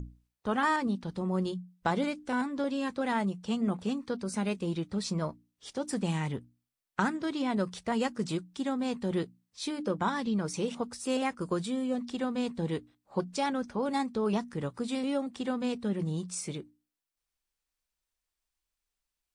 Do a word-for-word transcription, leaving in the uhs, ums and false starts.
トラーニと共に、バルレッタ・アンドリア・トラーニ県の県都とされている都市の一つである。アンドリアの北約 じゅっキロメートル、州都バーリの西北西約 ごじゅうよんキロメートル、ホッチャーの東南東約 ろくじゅうよんキロメートルに位置する。